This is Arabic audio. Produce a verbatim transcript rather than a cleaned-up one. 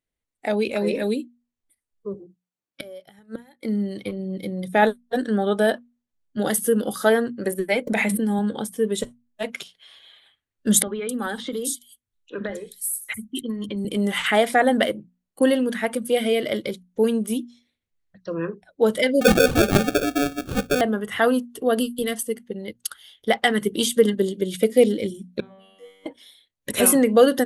أوي، أوي، أوي. إمم. آآ أهمها إن إن إن فعلًا الموضوع ده مؤثّر مؤخرًا بالذات، باحس إن هو مؤثّر بشكل مش طبيعي، ما أعرفش ليه، أوكي. بس تحسّي إن إن إن الحياة فعلًا بقت كل المتحكّم فيها هي ال ال الpoint دي. تمام. whatever لمّا بتحاولي تواجهي نَفْسِك بإن لأ، ما تبقيش بال بال بالفكر ال ال بتحسّي آه. إنِّك برضه بت